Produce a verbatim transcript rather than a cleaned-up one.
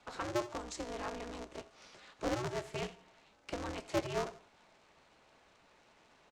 bajando considerablemente. Podemos decir que monasterios